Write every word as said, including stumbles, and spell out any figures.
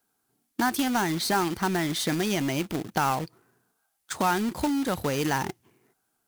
那天晚上他们什么也没捕到，船空着回来。